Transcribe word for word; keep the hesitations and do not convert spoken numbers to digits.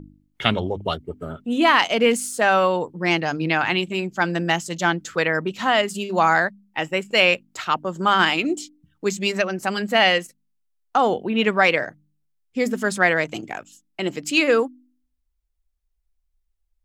kind of look like with that? Yeah, it is so random, you know, anything from the message on Twitter, because you are, as they say, top of mind, which means that when someone says, oh, we need a writer, here's the first writer I think of. And if it's you,